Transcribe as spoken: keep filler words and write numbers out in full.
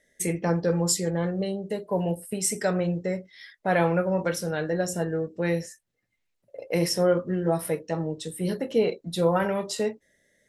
tanto emocionalmente como físicamente, para uno como personal de la salud, pues eso lo afecta mucho. Fíjate que yo anoche